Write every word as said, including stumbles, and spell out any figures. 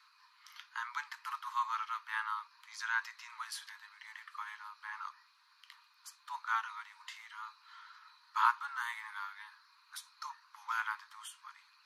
हामी पनि त्यत्रो दुःख गरेर बिहान हिजो राति तीन बजे सुतेर भिडियो एडिट गरेर बिहान यस्तो गाह्रो गरी उठेर भात पनि नखाइकन गयो क्या। यस्तो भोक लागेको थियो दिउँसोभरि।